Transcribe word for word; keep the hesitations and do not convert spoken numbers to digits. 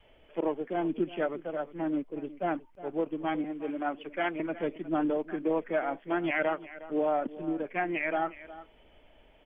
فڕۆکەکانی تورکیا بەسەر ئاسمانی کوردستان بە بردومانی هەندێک لە ناوچەکان ئێمە تاکیدمان لەوە کردەوە کە ئاسمانی عێراق و سنوورەکانی عێراق